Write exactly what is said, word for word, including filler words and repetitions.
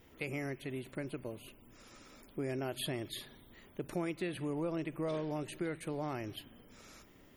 adherent to these principles. We are not saints. The point is, we're willing to grow along spiritual lines.